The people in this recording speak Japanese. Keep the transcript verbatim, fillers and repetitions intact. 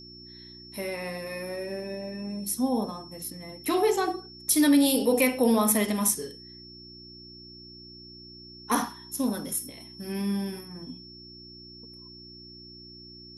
へえ、そうなんですね。京平さん、ちなみにご結婚はされてます？あ、そうなんですね。うーん。